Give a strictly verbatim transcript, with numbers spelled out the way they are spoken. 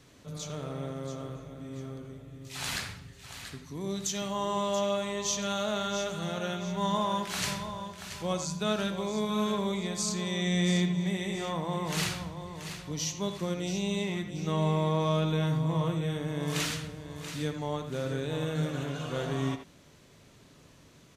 تو کوچه های شهر ما باز داره بوی سیب میاد، گوش بکنید ناله های یه مادر غریب.